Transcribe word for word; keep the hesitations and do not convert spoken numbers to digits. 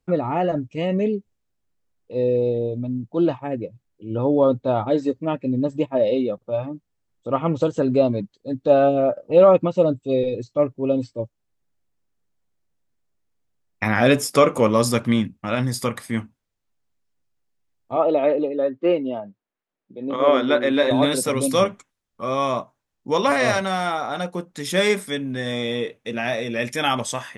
عامل عالم كامل آه، من كل حاجة، اللي هو انت عايز يقنعك ان الناس دي حقيقية، فاهم؟ بصراحة مسلسل جامد. انت ايه رأيك مثلا في ستارك ولانستر؟ يعني عائلة ستارك ولا قصدك مين؟ على انهي ستارك فيهم؟ اه الع- العيلتين يعني، بالنسبة اه لا لا، للصراعات اللي اللانستر كانت بينهم. وستارك. اه والله اه. انا انا كنت شايف ان الع... العيلتين على صح.